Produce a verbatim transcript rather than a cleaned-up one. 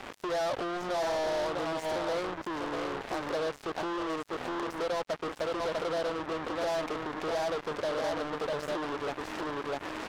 sia uno degli strumenti attraverso cui quest'Europa che fatica a trovare un'identità anche culturale potrà veramente costruirla.